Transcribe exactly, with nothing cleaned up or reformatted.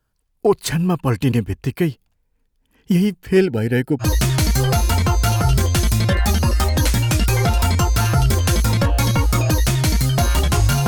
ओछ्यानमा पल्टिने बित्तिकै यही फेल भइरहेको